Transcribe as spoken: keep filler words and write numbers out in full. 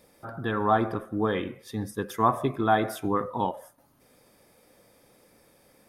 the right of way since the traffic lights were off.